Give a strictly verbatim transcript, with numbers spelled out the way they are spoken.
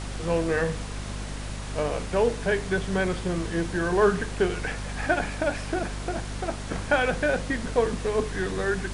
is on there. Uh, don't take this medicine if you're allergic to it. How the hell are you going to know if you're allergic